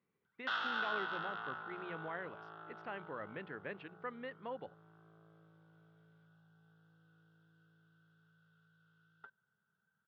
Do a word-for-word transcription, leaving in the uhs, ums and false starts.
fifteen dollars a month for premium wireless. It's time for a Mintervention from Mint Mobile.